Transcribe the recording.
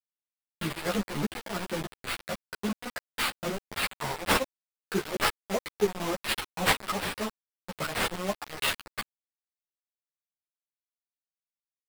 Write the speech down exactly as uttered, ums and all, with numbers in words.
die während der Mittelalter Stadtgründung Strafe gehört optimal Strafenkosten bei Vorrecht.